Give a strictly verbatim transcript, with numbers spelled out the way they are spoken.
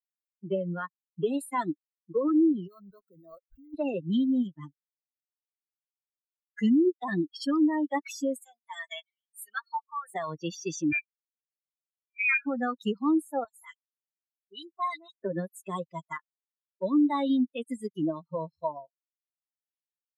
電話 ゼロさん ごにーよんろく のきゅうゼロにーにー 番。区民間障害学習センターでスマホ講座を実施します。スマホの基本操作、インターネットの使い方、オンライン手続きの方法、